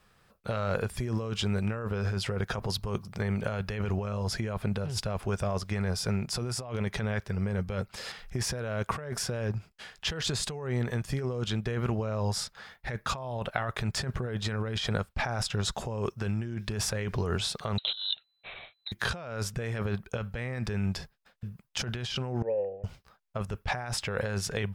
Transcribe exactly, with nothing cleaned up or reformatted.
uh, a theologian that Nerva has read a couple's books named uh, David Wells. He often does mm. stuff with Os Guinness. And so this is all going to connect in a minute. But he said, uh, Craig said, church historian and theologian David Wells had called our contemporary generation of pastors, quote, the new disablers, unquote, because they have a- abandoned traditional role of the pastor as a